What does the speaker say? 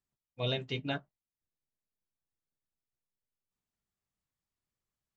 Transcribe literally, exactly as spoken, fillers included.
বলেন ঠিক না?